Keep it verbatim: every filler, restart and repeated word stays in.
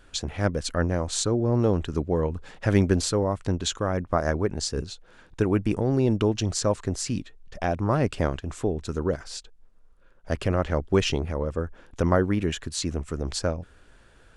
and habits are now so well known to the world, having been so often described by eyewitnesses, that it would be only indulging self-conceit to add my account in full to the rest. I cannot help wishing, however, that my readers could see them for themselves.